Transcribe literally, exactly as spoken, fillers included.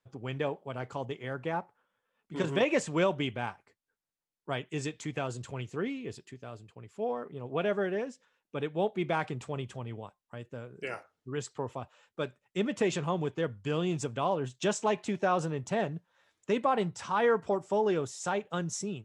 the window, what I call the air gap, because mm-hmm. Vegas will be back, right? Is it two thousand twenty-three? Is it two thousand twenty-four? You know, whatever it is, but it won't be back in twenty twenty-one, right? The, yeah. the risk profile. But Invitation Home, with their billions of dollars, just like two thousand ten, they bought entire portfolios sight unseen.